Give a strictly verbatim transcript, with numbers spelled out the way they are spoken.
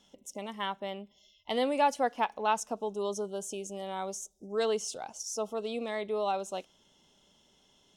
It's going to happen. And then we got to our ca- last couple duels of the season, and I was really stressed. So for the You Married duel, I was like,